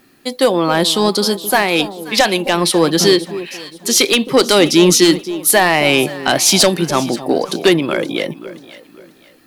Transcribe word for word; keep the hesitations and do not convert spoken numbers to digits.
对我们来说，就是在就像您刚刚说的，就是这些 input 都已经是在呃稀松平常不过，就对你们而言。